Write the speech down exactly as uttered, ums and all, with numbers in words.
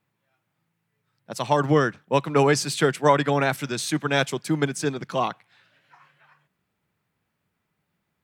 That's a hard word. Welcome to Oasis Church. We're already going after this supernatural two minutes into the clock.